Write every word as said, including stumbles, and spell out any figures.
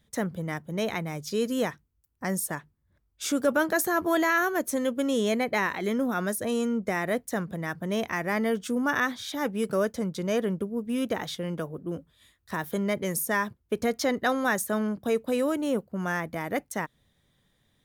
daraktan fina-finai a Najeriya? Ansa: Shugaban ƙasa Bola Ahmed Tinubu ne ya naɗa Ali Nuhu a matsayin daraktan fina-finai a ranar Juma'a, sha biyu ga watan Janairun dubu biyu da ashirin da hudu. Kafin naɗinsa, fitaccen ɗan wasan kwaikwayo ne kuma darakta.